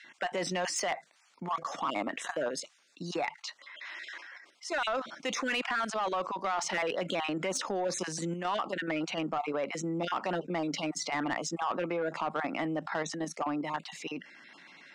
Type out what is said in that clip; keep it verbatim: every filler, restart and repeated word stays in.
but there's no set requirement for those yet. So the twenty pounds of our local grass hay, again, this horse is not going to maintain body weight, is not going to maintain stamina, is not going to be recovering, and the person is going to have to feed